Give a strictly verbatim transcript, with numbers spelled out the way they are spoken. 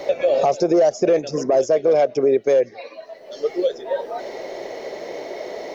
After the accident, his bicycle had to be repaired.